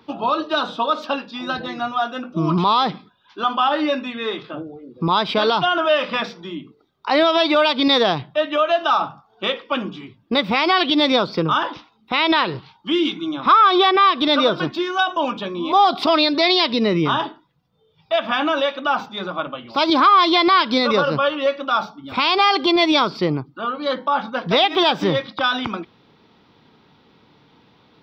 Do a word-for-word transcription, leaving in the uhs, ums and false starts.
बोल जा सोशल चीज़ है जिन्होंने आदे मां लंबाई इंदी वेख माशाल्लाह गर्दन वेख इसदी अयो भाई जोड़ा किन्ने दा ए जोड़े दा एक पंजी नहीं फाइनल किन्ने दिया उससे हां फाइनल बीस दियां हां या ना किन्ने दिया उससे चीज़ां बहुत चंगी है बहुत सोहणियां देनियां किन्ने दियां हां ए फाइनल एक दस दिया सफर भाई साजी हां या ना किन्ने दिया उससे भाई एक दस दिया फाइनल किन्ने दिया उससे ना जरूर ये पाठ देख जैसे एक चालीस मंग